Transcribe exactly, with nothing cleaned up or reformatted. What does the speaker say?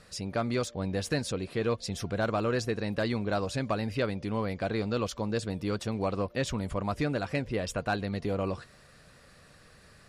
sin cambios o en descenso ligero, sin superar valores de treinta y un grados en Palencia, veintinueve en Carrión de los Condes, veintiocho en Guardo. Es una información de la Agencia Estatal de Meteorología.